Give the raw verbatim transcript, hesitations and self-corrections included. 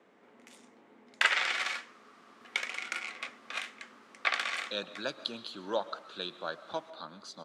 At Black Yankee Rock, played by pop punks,